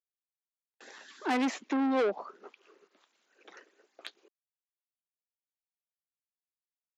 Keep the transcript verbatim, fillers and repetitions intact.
Алиса, ты лох.